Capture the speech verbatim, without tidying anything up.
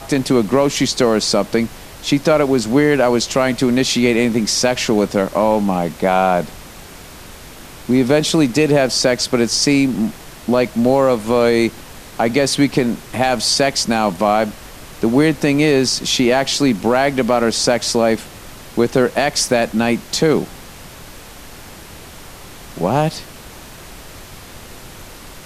into a grocery store or something. She thought it was weird I was trying to initiate anything sexual with her. Oh my God. We eventually did have sex, but it seemed like more of a, I guess we can have sex now vibe. The weird thing is, she actually bragged about her sex life with her ex that night too. What?